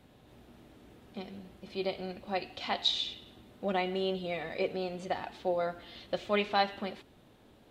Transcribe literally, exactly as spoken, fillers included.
And if you didn't quite catch what I mean here, it means that for the forty-five point